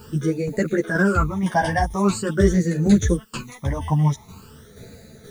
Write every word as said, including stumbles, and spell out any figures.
y llegué a interpretar a lo largo de mi carrera doce veces, es mucho, pero como